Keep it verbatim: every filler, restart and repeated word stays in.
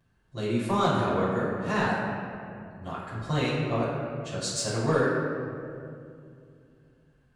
Lady Fawn, however, had not complained, but just said a word.